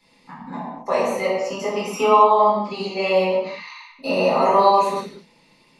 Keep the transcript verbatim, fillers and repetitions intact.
Puede ser ciencia ficción, thriller, eh, horror,